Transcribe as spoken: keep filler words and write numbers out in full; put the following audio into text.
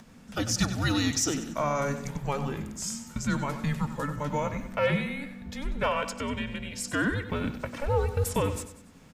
I just get really excited. Uh, my legs, because they're my favorite part of my body. I do not own a mini skirt, but I kind of like this one.